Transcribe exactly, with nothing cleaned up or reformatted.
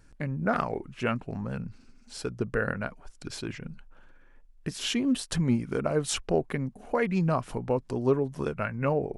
"And now, gentlemen," said the baronet with decision, "it seems to me that I have spoken quite enough about the little that I know